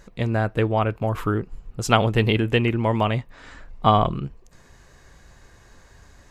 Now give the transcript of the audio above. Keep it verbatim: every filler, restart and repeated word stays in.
in that they wanted more fruit. That's not what they needed. They needed more money. Um,